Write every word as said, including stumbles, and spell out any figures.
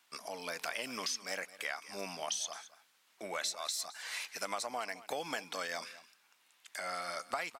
olleita ennusmerkkejä muun muassa U S A:ssa. Ja tämä samainen kommentoija öö, väitti